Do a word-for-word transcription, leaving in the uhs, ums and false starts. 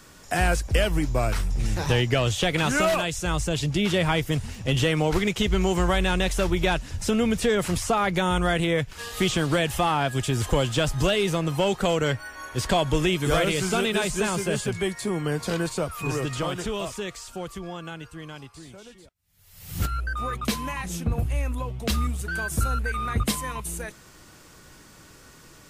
Ask everybody. There you go. It's checking out yeah. Sunday Night Sound Session. D J Hyphen and Jay Moore. We're going to keep it moving right now. Next up, we got some new material from Saigon right here, featuring Red five, which is, of course, Just Blaze on the vocoder. It's called Believe It Yo, right here. Sunday a, this, Night this, Sound this, Session. This is a big tune, man. Turn this up for this real. This is the joint. two oh six, four two one, nine three nine three. Breaking national and local music on Sunday Night Sound Session.